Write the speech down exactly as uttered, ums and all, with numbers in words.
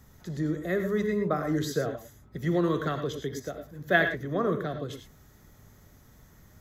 to do everything by yourself if you want to accomplish big stuff. In fact, if you want to accomplish